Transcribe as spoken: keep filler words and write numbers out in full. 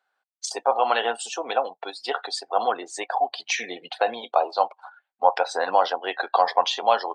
c'est pas vraiment les réseaux sociaux, mais là, on peut se dire que c'est vraiment les écrans qui tuent les vies de famille. Par exemple, moi, personnellement, j'aimerais que quand je rentre chez moi, je